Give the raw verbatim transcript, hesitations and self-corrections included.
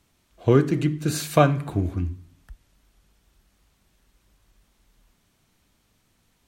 Heute gibt es Pfannkuchen.